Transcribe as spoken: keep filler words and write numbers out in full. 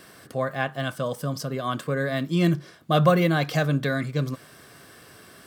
at N F L Film Study on Twitter. And Ian, my buddy and I, Kevin Dern, he comes